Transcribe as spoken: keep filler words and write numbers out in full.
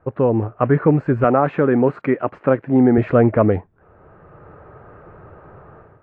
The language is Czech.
o tom, abychom si zanášeli mozky abstraktními myšlenkami.